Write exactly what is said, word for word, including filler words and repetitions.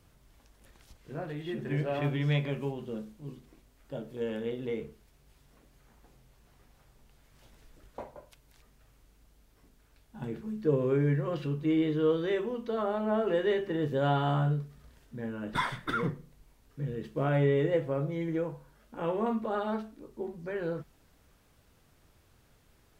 La ley de tres años. Si prima che cosa, calcolare lei. Ahí fue todo uno sutizo debutar a la de tres años. Me la spade de famiglia a un pas con peso.